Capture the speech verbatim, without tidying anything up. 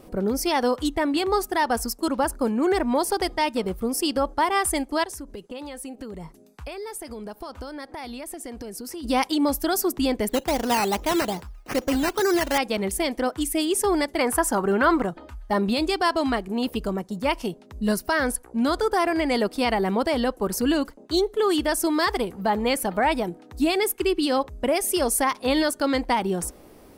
pronunciado y también mostraba sus curvas con un hermoso detalle de fruncido para acentuar su pequeña cintura. En la segunda foto, Natalia se sentó en su silla y mostró sus dientes de perla a la cámara. Se peinó con una raya en el centro y se hizo una trenza sobre un hombro. También llevaba un magnífico maquillaje. Los fans no dudaron en elogiar a la modelo por su look, incluida su madre, Vanessa Bryant, quien escribió "preciosa" en los comentarios.